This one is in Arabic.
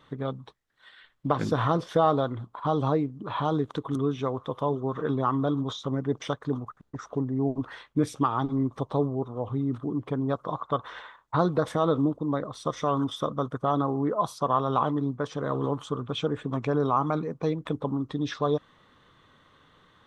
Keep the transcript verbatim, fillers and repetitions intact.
بجد. بس هل فعلا هل هي هل التكنولوجيا والتطور اللي عمال مستمر بشكل مختلف كل يوم، نسمع عن تطور رهيب وإمكانيات أكتر، هل ده فعلا ممكن ما يأثرش على المستقبل بتاعنا ويأثر على العامل البشري أو العنصر البشري في مجال العمل؟ أنت يمكن طمنتني شوية.